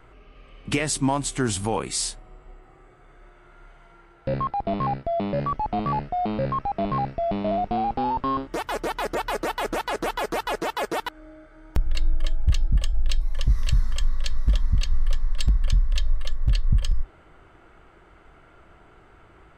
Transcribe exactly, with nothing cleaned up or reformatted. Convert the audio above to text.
Guess Monster's voice.